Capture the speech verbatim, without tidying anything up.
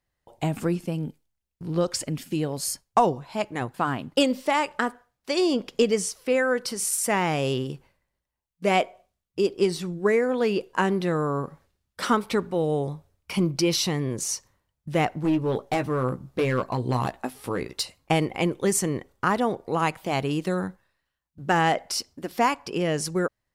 everything looks and feels. Oh, heck no. Fine. In fact, I think it is fairer to say that it is rarely under comfortable conditions that we will ever bear a lot of fruit. And and listen, I don't like that either. But the fact is, we're